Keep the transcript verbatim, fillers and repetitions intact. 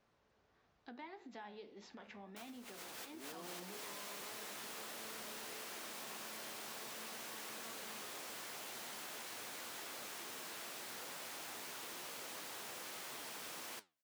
A balanced diet is much more manageable and healthy.